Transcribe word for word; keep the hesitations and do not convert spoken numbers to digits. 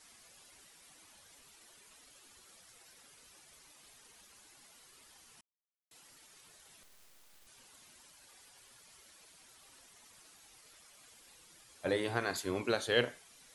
Vale, Johanna, ha sido un placer.